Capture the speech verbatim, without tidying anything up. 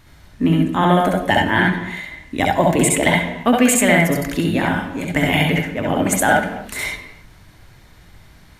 niin aloita tänään ja opiskele. Opiskele, tutki ja, ja perehdy ja valmistaudu.